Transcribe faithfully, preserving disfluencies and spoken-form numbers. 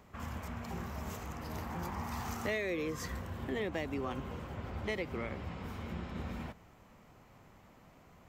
There it is, a little baby one. Let it grow.